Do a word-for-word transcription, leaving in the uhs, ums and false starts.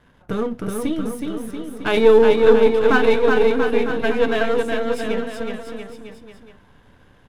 Tanto, sim, sim, sim, sim. Aí eu, aí eu meio que parei, parei, parei na janela, janela, tinha, tinha, tinha, tinha.